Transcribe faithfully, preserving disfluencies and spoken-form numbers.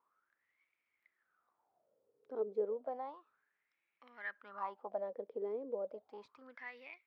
तो आप ज़रूर बनाएं और अपने भाई को बनाकर खिलाएं। बहुत ही टेस्टी मिठाई है।